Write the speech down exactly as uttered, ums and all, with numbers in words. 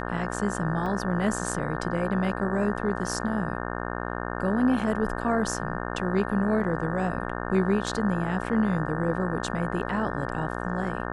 Axes and mauls were necessary today to make a road through the snow. Going ahead with Carson to reconnoiter the road, we reached in the afternoon the river which made the outlet off the lake.